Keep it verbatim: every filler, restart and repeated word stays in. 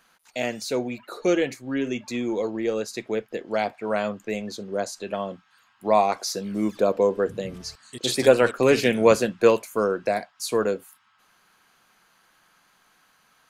and so we couldn't really do a realistic whip that wrapped around things and rested on rocks and moved up over things, it just because our collision wasn't built for that sort of